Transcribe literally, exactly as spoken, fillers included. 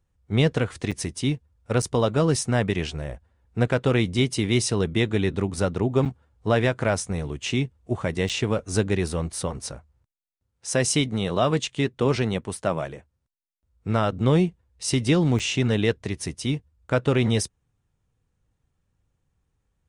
Метрах в тридцати располагалась набережная, на которой дети весело бегали друг за другом, ловя красные лучи уходящего за горизонт солнца. Соседние лавочки тоже не пустовали. На одной сидел мужчина лет тридцати, который не